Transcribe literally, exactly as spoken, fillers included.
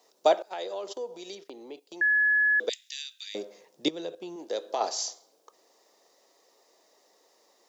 But I also believe in making better by developing the past.